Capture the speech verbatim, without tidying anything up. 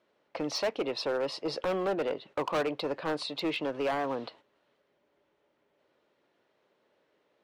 Consecutive service is unlimited according to the Constitution of the island.